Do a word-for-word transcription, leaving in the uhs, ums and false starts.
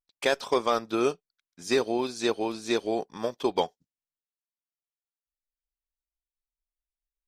quatre-vingt-deux, zéro zéro zéro Montauban